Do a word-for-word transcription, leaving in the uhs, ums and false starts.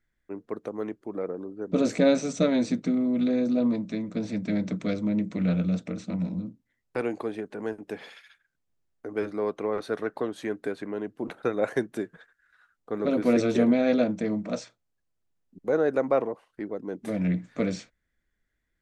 No importa manipular a los Pero es demás. que a veces también si tú lees la mente inconscientemente puedes manipular a las personas, ¿no? Pero inconscientemente. En vez lo otro va a ser reconsciente, así manipular a la gente con lo que Pero por usted eso yo quiera. me adelanté un paso. Bueno, ahí la embarro igualmente. Bueno, y por eso.